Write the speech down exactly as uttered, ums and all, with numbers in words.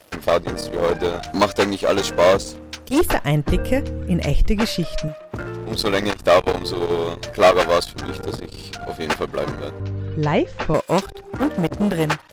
Ein Fahrdienst wie heute macht eigentlich alles Spaß. Tiefe Einblicke in echte Geschichten. Umso länger ich da war, umso klarer war es für mich, dass ich auf jeden Fall bleiben werde. Live vor Ort und mittendrin.